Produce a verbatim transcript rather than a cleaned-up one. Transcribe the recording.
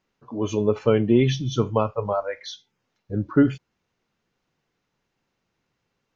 was on the foundations of mathematics, in proof